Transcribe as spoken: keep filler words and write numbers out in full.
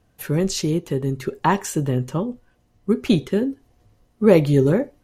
differentiated into accidental, repeated, regular,